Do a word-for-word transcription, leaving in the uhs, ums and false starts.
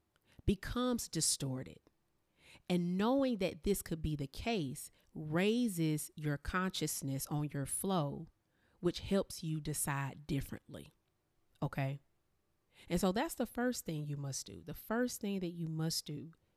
becomes distorted. And knowing that this could be the case raises your consciousness on your flow, which helps you decide differently. Okay. And so that's the first thing you must do. The first thing that you must do